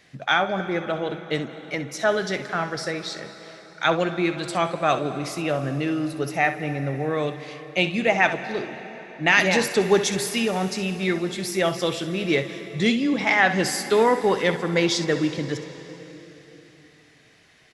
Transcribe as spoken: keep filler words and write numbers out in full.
I want to be able to hold an intelligent conversation. I want to be able to talk about what we see on the news, what's happening in the world, and you to have a clue, not yeah. just to what you see on T V or what you see on social media. Do you have historical information that we can discuss?